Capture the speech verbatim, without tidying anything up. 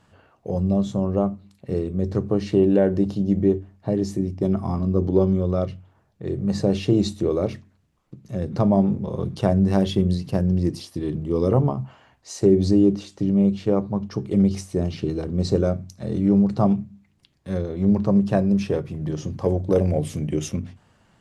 Ondan sonra e, metropol şehirlerdeki gibi her istediklerini anında bulamıyorlar. E, mesela şey istiyorlar. E, tamam, e, kendi her şeyimizi kendimiz yetiştirelim diyorlar ama sebze yetiştirmek, şey yapmak çok emek isteyen şeyler. Mesela e, yumurtam e, yumurtamı kendim şey yapayım diyorsun. Tavuklarım olsun diyorsun.